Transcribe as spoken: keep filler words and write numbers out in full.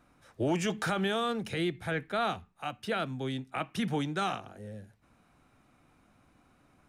오죽하면 개입할까? 앞이 안 보인, 앞이 보인다. 예.